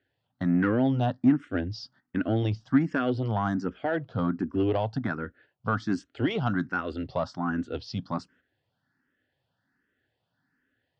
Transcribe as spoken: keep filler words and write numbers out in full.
and neural net inference in only three thousand lines of hard code to glue it all together versus three hundred thousand plus lines of C plus plus.